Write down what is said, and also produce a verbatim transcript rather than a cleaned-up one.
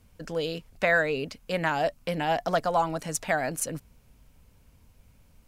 buried in a in a like along with his parents and